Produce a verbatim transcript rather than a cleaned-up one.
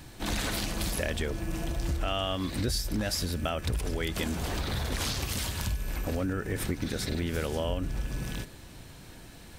Dad joke. Um, this nest is about to awaken. I wonder if we can just leave it alone.